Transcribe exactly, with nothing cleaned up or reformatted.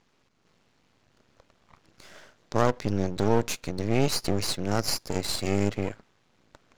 папины дочки двести восемнадцатая серия.